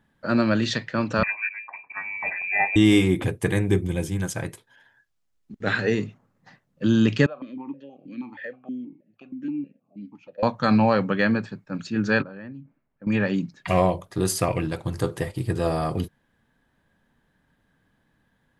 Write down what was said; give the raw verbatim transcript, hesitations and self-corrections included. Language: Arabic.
انا ماليش اكونت على. دي كانت ترند ابن لذينه ساعتها. ده حقيقي. اللي كده بقى برضه وانا بحبه جدا، وما كنتش اتوقع ان هو يبقى جامد في التمثيل زي الاغاني. امير عيد. اه كنت لسه هقول لك وانت بتحكي كده قلت